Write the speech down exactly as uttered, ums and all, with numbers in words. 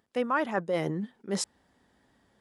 They might have been mis-